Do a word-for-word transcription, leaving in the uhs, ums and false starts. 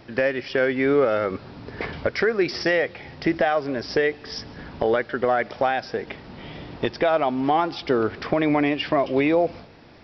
Today to show you um, a truly sick two thousand six Electroglide Classic. It's got a monster twenty-one inch front wheel.